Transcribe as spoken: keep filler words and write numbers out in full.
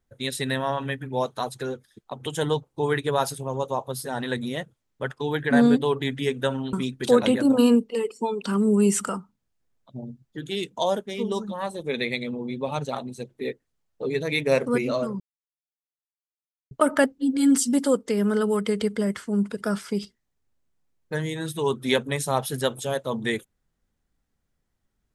है सिनेमा में भी बहुत आजकल। अब तो चलो कोविड के बाद से थोड़ा बहुत वापस से आने लगी है, बट कोविड के टाइम पे हम्म। तो ओटीटी एकदम पीक पे चला गया ओटीटी था। मेन प्लेटफॉर्म था मूवीज का। हाँ, क्योंकि और कई तो लोग कहाँ से फिर देखेंगे मूवी, बाहर जा नहीं सकते, तो ये था कि घर पे ही। वही और तो। और कन्वीनियंस भी तो होते हैं मतलब ओटीटी प्लेटफॉर्म पे काफी। कन्वीनियंस तो होती है, अपने हिसाब से जब चाहे तब देख।